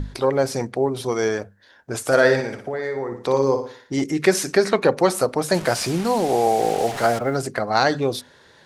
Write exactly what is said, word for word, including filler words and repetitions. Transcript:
controla ese impulso de, de estar ahí en el juego y todo. ¿Y, y qué es, qué es lo que apuesta? ¿Apuesta en casino o, o carreras de caballos?